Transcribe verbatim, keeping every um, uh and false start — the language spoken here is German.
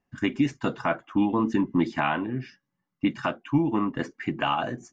Registertrakturen sind mechanisch, die Trakturen des Pedals